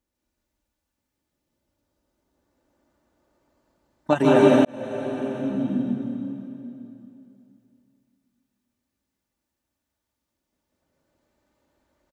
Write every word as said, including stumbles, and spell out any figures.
Varian.